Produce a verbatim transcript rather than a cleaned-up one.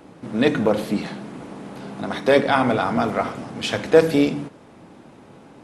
نكبر فيها. انا محتاج اعمل اعمال رحمه، مش هكتفي